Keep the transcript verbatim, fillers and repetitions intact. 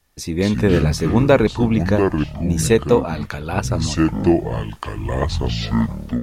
Presidente de la Segunda República, Niceto Alcalá Zamora.